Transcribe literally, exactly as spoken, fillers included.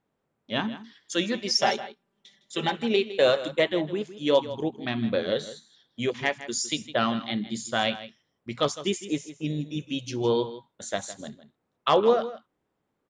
Yeah. So you decide. So nanti later, together with your group members, you have to sit down and decide because this is individual assessment. Our